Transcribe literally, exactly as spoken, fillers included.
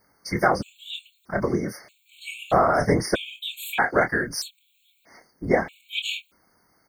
two thousand, I believe. Uh, I think so. At Records. Yeah.